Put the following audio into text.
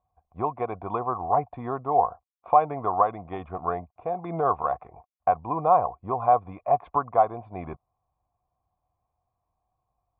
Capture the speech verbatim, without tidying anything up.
You'll get it delivered right to your door. Finding the right engagement ring can be nerve-wracking. At Blue Nile, you'll have the expert guidance needed.